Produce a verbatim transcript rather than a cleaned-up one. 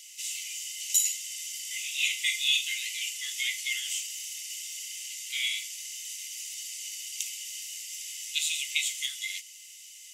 This is a piece of carbide.